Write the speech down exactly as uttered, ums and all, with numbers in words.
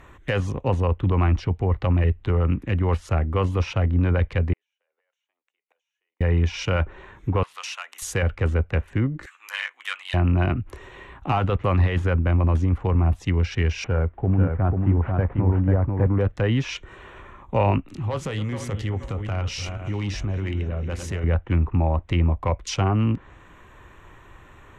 Ez az a tudománycsoport, amelytől egy ország gazdasági növekedése és gazdasági szerkezete függ, de ugyanilyen áldatlan helyzetben van az információs és kommunikációs technológiák területe is. A hazai műszaki oktatás jó ismerőjével beszélgetünk ma a téma kapcsán.